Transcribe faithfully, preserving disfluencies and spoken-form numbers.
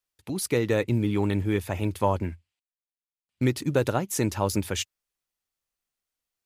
Bußgelder in Millionenhöhe verhängt worden. Mit über dreizehntausend Verstoßen